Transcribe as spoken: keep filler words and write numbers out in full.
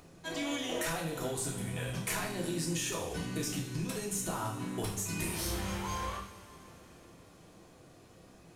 Keine große Bühne, keine Riesenshow. Es gibt nur den Star und dich.